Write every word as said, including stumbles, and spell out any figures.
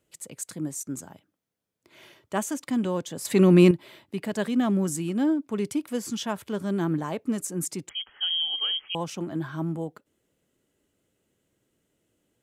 Rechtsextremisten sei. Das ist kein deutsches Phänomen, wie Katharina Mosene, Politikwissenschaftlerin am Leibniz-Institut für Forschung in Hamburg,